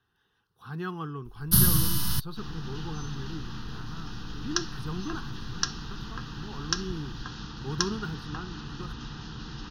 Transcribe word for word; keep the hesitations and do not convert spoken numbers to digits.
관영 언론, 관제 언론이 나서서 그냥 몰고 가는 면이 있습니다. 우리는 그 정도는 아니에요. 그렇죠? 뭐 언론이 보도는 하지만 이거